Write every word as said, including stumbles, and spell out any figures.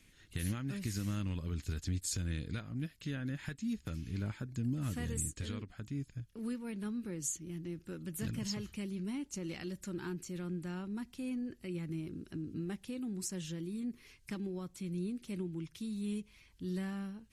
يعني ما عم نحكي زمان ولا قبل ثلاثمية سنة، لا عم نحكي يعني حديثا إلى حد ما، يعني تجارب حديثة. we were numbers. يعني بتذكر هالكلمات اللي قالتهم أنتي روندا ما كان يعني ما كانوا مسجلين كمواطنين، كانوا ملكية ل